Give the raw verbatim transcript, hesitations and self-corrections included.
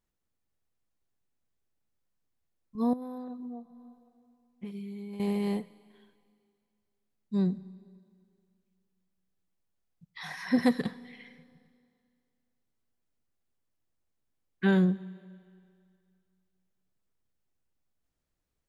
ああ、ええ、うん。うん。